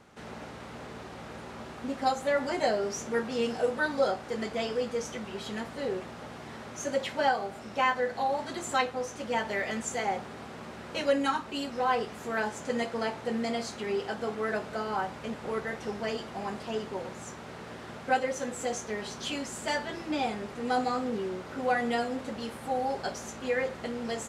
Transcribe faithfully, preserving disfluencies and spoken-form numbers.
because their widows were being overlooked in the daily distribution of food. So the twelve gathered all the disciples together and said, "It would not be right for us to neglect the ministry of the Word of God in order to wait on tables. Brothers and sisters, choose seven men from among you who are known to be full of spirit and wisdom.